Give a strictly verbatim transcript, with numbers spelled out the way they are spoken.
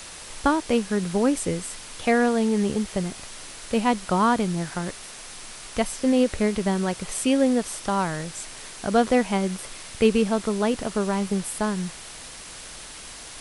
thought they heard voices caroling in the infinite. They had God in their hearts. Destiny appeared to them like a ceiling of stars. Above their heads, they beheld the light of a rising sun.